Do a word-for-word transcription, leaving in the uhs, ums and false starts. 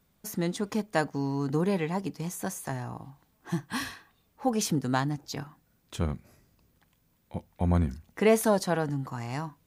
했으면 좋겠다고 노래를 하기도 했었어요. 호기심도 많았죠. 저 어, 어머님. 그래서 저러는 거예요.